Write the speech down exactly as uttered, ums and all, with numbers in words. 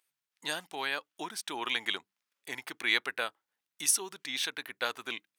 ഞാൻ പോയ ഒരു സ്റ്റോറിലെങ്കിലും എനിക്ക് പ്രിയപ്പെട്ട ഇസോദ് ടീഷർട്ട് കിട്ടാത്തതിൽ